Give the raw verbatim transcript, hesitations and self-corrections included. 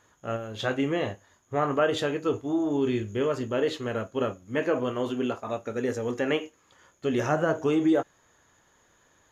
शादी में वहाँ बारिश आ गई तो पूरी बेवासी बारिश, मेरा पूरा मेकअप नौजुबिल्ला ख़राब कर दिया, ऐसा बोलते नहीं। तो लिहाजा कोई भी